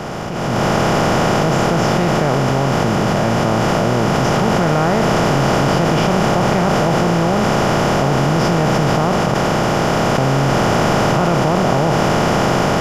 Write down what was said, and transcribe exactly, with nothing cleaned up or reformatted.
Das, das fehlt bei Union, finde ich einfach. Also, es tut mir leid. Ich, ich hätte schon Bock gehabt auf Union, aber die müssen jetzt in Fahrt kommen. Paderborn auch.